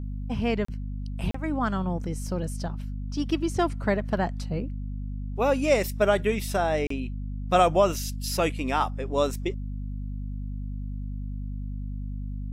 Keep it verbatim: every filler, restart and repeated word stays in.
ahead of everyone on all this sort of stuff. Do you give yourself credit for that too? Well, yes, but I do say, but I was soaking up. It was bit.